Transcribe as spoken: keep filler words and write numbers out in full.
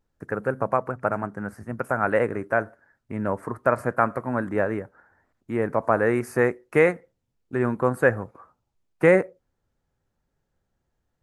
decreto del papá, pues para mantenerse siempre tan alegre y tal, y no frustrarse tanto con el día a día. Y el papá le dice que, le dio un consejo, que